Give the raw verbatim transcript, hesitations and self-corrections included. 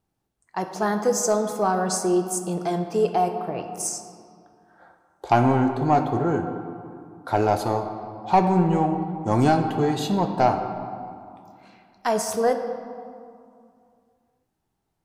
I planted sunflower seeds in empty egg crates. 방울토마토를 갈라서 화분용 영양토에 심었다. I slit